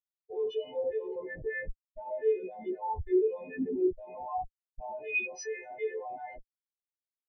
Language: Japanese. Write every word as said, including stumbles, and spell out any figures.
王朝の手を止めて、流れる涙を手裏で拭ったのは、玉ねぎのせいだけではない。